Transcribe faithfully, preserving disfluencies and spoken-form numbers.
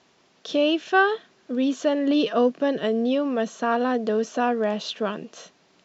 Kiefer recently opened a new Masala Dosa restaurant